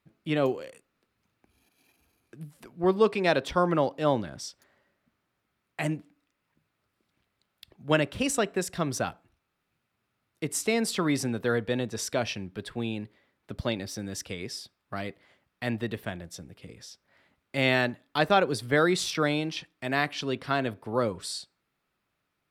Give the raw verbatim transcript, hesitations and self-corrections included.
you know, we're looking at a terminal illness. And when a case like this comes up, it stands to reason that there had been a discussion between the plaintiffs in this case, right, and the defendants in the case. And I thought it was very strange and actually kind of gross